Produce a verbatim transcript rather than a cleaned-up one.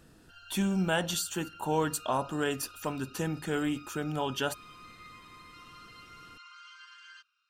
Two magistrate courts operate from the Tim Curry Criminal Justice